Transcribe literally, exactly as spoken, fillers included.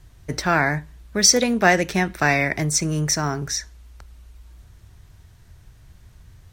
guitar were sitting by the campfire and singing songs.